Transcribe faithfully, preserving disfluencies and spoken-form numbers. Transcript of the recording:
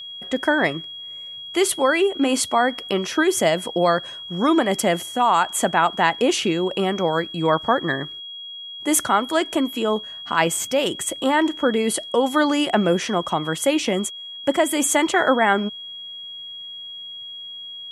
occurring. This worry may spark intrusive or ruminative thoughts about that issue and or your partner. This conflict can feel high stakes and produce overly emotional conversations because they center around